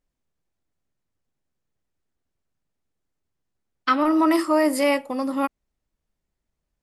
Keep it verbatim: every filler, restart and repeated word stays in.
আমার মনে হয় যে কোনো ধরনের